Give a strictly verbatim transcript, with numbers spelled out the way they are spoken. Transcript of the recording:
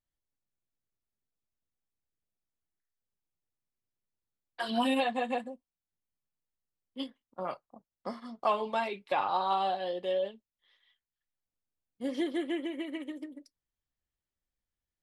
Oh, oh my god.